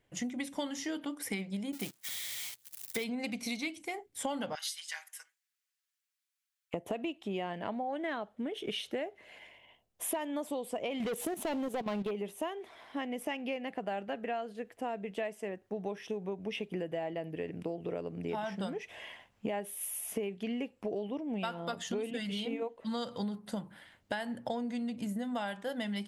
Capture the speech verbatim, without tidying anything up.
Çünkü biz konuşuyorduk, sevgiliydik. Beynini bitirecektin, sonra başlayacaktın. Ya tabii ki yani, ama o ne yapmış işte, sen nasıl olsa eldesin, sen ne zaman gelirsen, hani sen gelene kadar da birazcık tabiri caizse evet bu boşluğu bu, bu şekilde değerlendirelim, dolduralım diye Pardon. düşünmüş. Ya sevgililik bu olur mu ya? Bak bak şunu Böyle bir şey söyleyeyim. yok. Bunu unuttum. Ben on günlük iznim vardı. Memleket